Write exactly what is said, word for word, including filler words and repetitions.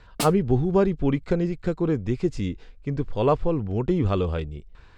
আমি বহুবারই পরীক্ষা নিরীক্ষা করে দেখেছি কিন্তু ফলাফল মোটেই ভালো হয়নি।